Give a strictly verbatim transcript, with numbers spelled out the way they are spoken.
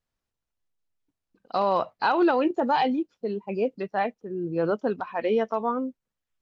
اه، او لو انت بقى ليك في الحاجات بتاعت الرياضات البحرية طبعا،